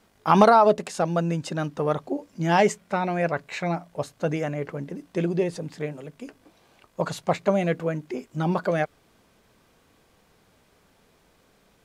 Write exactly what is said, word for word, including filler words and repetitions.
అమరావతికి సంబంధించినంత వరకు న్యాయస్థానమే రక్షణ వస్తుంది అనేటువంటిది తెలుగుదేశం శ్రేణులకి ఒక స్పష్టమైనటువంటి నమ్మకం